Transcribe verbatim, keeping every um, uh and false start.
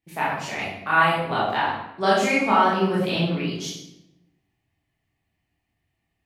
manufacturing. I love that. Luxury quality within reach.